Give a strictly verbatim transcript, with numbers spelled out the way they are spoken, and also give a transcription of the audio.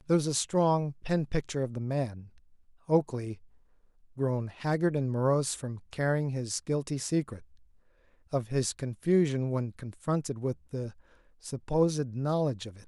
There's a strong pen picture of the man, Oakley, grown haggard and morose from carrying his guilty secret, of his confusion when confronted with the supposed knowledge of it.